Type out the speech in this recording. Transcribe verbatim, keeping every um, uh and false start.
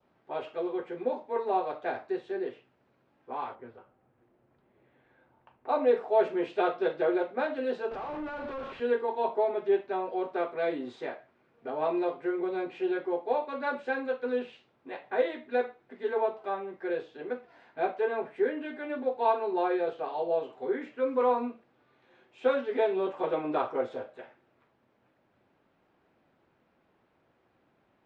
Başkalık için muhbirlığa tehdit siliş. Fakiza. Amerika Koşmuş Ştatları Devlet Meclisi Tanrılar Kişilik Hukuk Komiteti'nin ortak reisi. Devamlılık Cumhur'un kişilik hukuku depsendi kılış ne ayıplep kilovatkanın kresimi. Haftanın üçüncü günü bu kanun layihası avaz koyuştun buran sözlügen not kodamında görsetti.